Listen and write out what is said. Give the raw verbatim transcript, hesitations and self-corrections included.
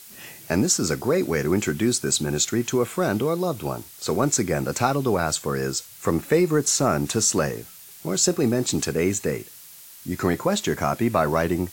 And this is a great way to introduce this ministry to a friend or loved one. So once again, the title to ask for is From Favorite Son to Slave, or simply mention today's date. You can request your copy by writing